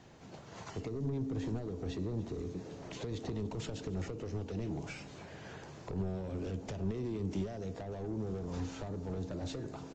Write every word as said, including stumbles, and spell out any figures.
Me quedé muy impresionado, presidente. Ustedes tienen cosas que nosotros no tenemos, como el carnet de identidad de cada uno de los árboles de la selva.